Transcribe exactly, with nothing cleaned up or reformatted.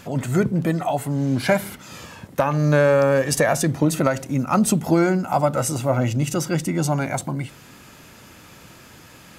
und wütend bin auf den Chef, dann äh, ist der erste Impuls vielleicht, ihn anzubrüllen. Aber das ist wahrscheinlich nicht das Richtige, sondern erstmal mich